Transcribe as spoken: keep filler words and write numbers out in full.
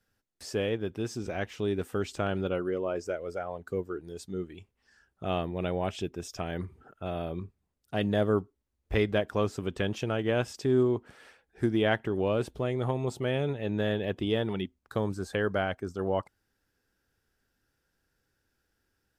say that this is actually the first time that I realized that was Alan Covert in this movie. Um, when I watched it this time, um, I never paid that close of attention, I guess, to who the actor was playing the homeless man. And then at the end, when he combs his hair back as they're walking